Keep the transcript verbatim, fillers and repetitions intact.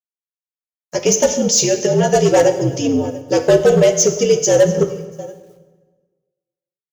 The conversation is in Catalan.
Aquesta funció té una derivada contínua, la qual permet ser utilitzada en programes.